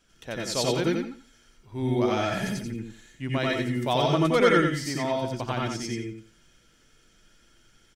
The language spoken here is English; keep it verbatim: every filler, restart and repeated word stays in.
Ted, Ted Sullivan, Sullivan, who uh, has been, you might, if you follow him on Twitter, you've seen all of his behind-the-scenes